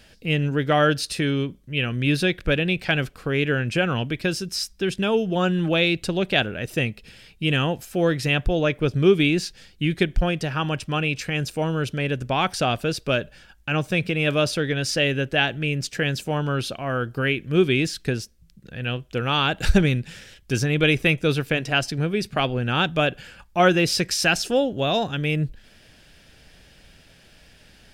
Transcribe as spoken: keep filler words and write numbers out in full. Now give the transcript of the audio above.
in regards to, you know, music, but any kind of creator in general, because it's there's no one way to look at it, I think. You know, for example, like with movies, you could point to how much money Transformers made at the box office, but I don't think any of us are going to say that that means Transformers are great movies, because, you know, they're not. I mean, does anybody think those are fantastic movies? Probably not. But are they successful? Well, I mean,